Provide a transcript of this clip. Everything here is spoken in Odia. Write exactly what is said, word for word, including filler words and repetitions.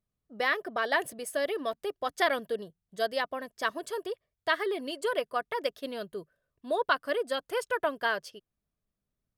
ବ୍ୟାଙ୍କ୍ ବାଲାନ୍ସ ବିଷୟରେ ମତେ ପଚାରନ୍ତୁନି । ଯଦି ଆପଣ ଚାହୁଁଛନ୍ତି, ତା'ହେଲେ ନିଜ ରେକର୍ଡ଼ଟା ଦେଖିନିଅନ୍ତୁ । ମୋ ପାଖରେ ଯଥେଷ୍ଟ ଟଙ୍କା ଅଛି ।